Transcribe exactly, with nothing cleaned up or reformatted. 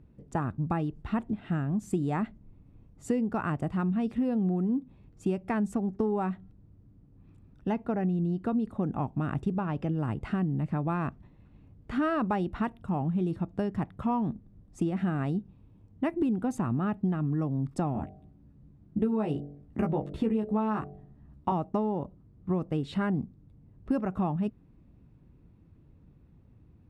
จากใบพัดหางเสียซึ่งก็อาจจะทำให้เครื่องหมุนเสียการทรงตัวและกรณีนี้ก็มีคนออกมาอธิบายกันหลายท่านนะคะว่าถ้าใบพัดของเฮลิคอปเตอร์ขัดข้องเสียหายนักบินก็สามารถนำลงจอดด้วยระบบที่เรียกว่าออโต้โรเทชันเพื่อประคองให้